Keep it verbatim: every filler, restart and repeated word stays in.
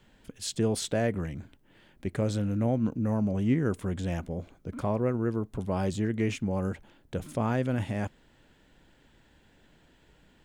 It's still staggering because in a norm- normal year, for example, the Colorado River provides irrigation water to five and a half